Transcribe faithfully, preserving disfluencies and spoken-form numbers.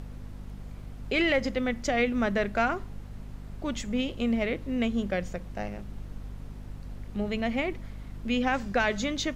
Illegitimate child mother का कुछ भी इनहेरिट नहीं कर सकता है। Moving ahead, we have guardianship